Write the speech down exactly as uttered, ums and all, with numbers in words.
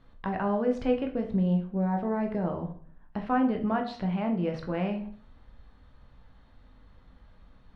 I always take it with me wherever I go. I find it much the handiest way.